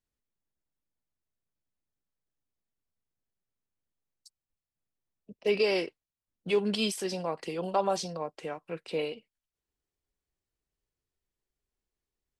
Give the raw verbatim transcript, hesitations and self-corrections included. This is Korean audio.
되게 용기 있으신 것 같아요. 용감하신 것 같아요. 그렇게,